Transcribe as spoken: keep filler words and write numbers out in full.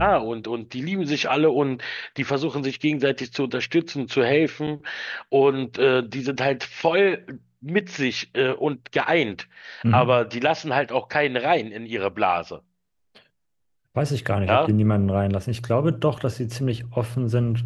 Ah, und, und die lieben sich alle und die versuchen sich gegenseitig zu unterstützen, zu helfen und äh, die sind halt voll mit sich äh, und geeint. Mhm. Aber die lassen halt auch keinen rein in ihre Blase. Weiß ich gar nicht, ob die Ja, niemanden reinlassen. Ich glaube doch, dass sie ziemlich offen sind,